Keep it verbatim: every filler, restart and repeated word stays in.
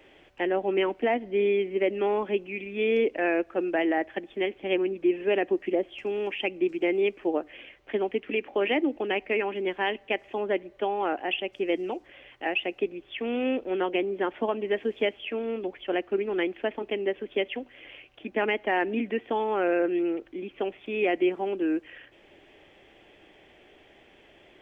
Alors, on met en place des événements réguliers euh, comme bah, la traditionnelle cérémonie des vœux à la population chaque début d'année pour euh, présenter tous les projets. Donc, on accueille en général quatre cents habitants euh, à chaque événement, à chaque édition. On organise un forum des associations. Donc, sur la commune, on a une soixantaine d'associations qui permettent à mille deux cents euh, licenciés et adhérents de